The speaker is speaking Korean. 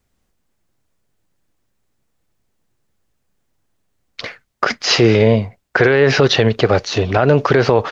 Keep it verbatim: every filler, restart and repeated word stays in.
그치. 그래서 재밌게 봤지. 나는 그래서